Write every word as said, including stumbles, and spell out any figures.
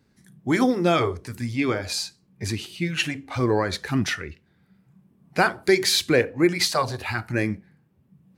We all know that the U S is a hugely polarized country. That big split really started happening